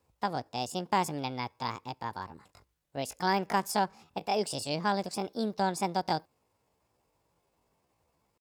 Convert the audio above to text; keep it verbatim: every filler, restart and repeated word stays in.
Tavoitteisiin pääseminen näyttää epävarmalta. Rich Klein katsoo, että yksi syy hallituksen intoon sen toteuttaa